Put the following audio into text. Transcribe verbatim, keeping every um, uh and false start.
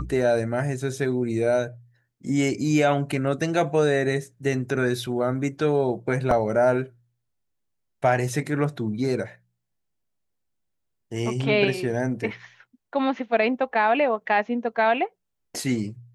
además eso es seguridad. Y, y aunque no tenga poderes dentro de su ámbito pues laboral, parece que los tuviera. Es Ok, es impresionante. como si fuera intocable o casi intocable. Sí.